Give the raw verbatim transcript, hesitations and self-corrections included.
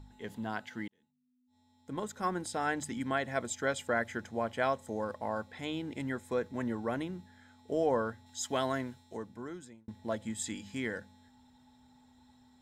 if not treated. The most common signs that you might have a stress fracture to watch out for are pain in your foot when you're running, or swelling or bruising like you see here.